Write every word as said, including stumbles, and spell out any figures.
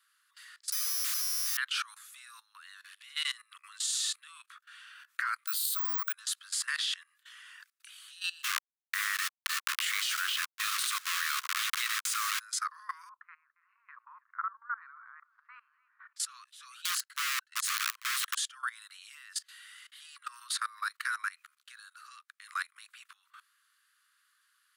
Natural feel in Vin when Snoop got the song in his possession. He added She's Fresh and feels so real. He get it so and it's like, oh, okay, damn, alright, I see. So, so he's good. So the musical story that he is, he knows how to like kind of like get in the hook and like make people